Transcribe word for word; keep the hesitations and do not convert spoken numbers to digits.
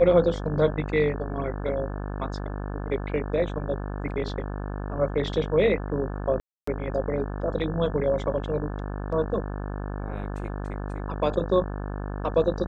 পরে হয়তো সন্ধ্যার দিকে তোমার আহ, মাঝখানে ব্রেক ট্রেক দেয় সন্ধ্যার দিকে এসে আমরা ফ্রেশ ট্রেশ হয়ে একটু খাওয়া দাওয়া করে নিয়ে তারপরে তাড়াতাড়ি ঘুমিয়ে পড়ি, আবার সকাল সকাল উঠতে হয় তো। হ্যাঁ, ঠিক ঠিক ঠিক। আপাতত আপাতত